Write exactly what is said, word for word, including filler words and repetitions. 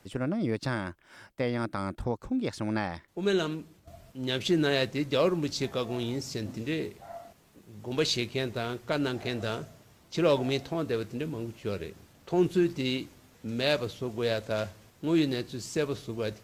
就是能有钱，但要当托空给送来。我们人年轻人的第二目前搞工业现在的，我们先看他，干能看他，其他我们通的真的蛮不错的，通州的买不说过呀，他我有那就三不说过。